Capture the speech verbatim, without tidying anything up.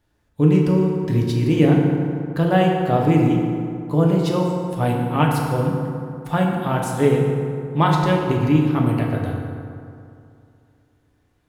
ᱩᱱᱤ ᱫᱚ ᱛᱨᱤᱪᱤ ᱨᱮᱭᱟᱜ ᱠᱟᱞᱟᱭ Kaviri college of fine arts ᱠᱷᱚᱱ ᱯᱷᱟᱭᱤᱱ ᱟᱨᱴᱥ ᱨᱮ ᱢᱟᱥᱴᱟᱨ ᱰᱤᱜᱽᱨᱤᱭ ᱦᱟᱢᱮᱴ ᱟᱠᱟᱫᱟ ᱾